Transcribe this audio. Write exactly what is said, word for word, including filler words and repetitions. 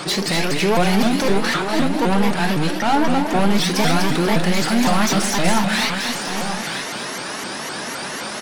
주제로 유월에 년도로 강화는 공원에 가르니까 공원의 주제로 하는 노래들을 선정하셨어요.